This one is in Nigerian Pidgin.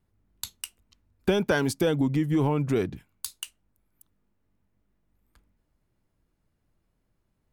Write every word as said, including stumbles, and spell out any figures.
ten times ten go give you one hundred.